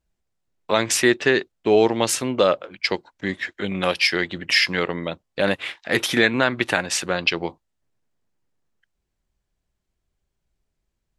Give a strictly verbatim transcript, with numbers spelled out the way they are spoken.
anksiyete doğurmasını da çok büyük önünü açıyor gibi düşünüyorum ben. Yani etkilerinden bir tanesi bence bu.